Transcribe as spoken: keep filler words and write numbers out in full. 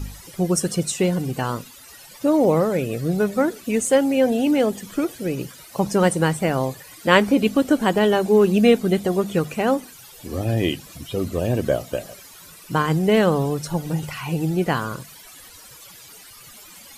보고서 제출해야 합니다. Don't worry. Remember? You sent me an email to proofread. 걱정하지 마세요. 나한테 리포터 봐달라고 이메일 보냈던 거 기억해요? Right. I'm so glad about that. 맞네요. 정말 다행입니다.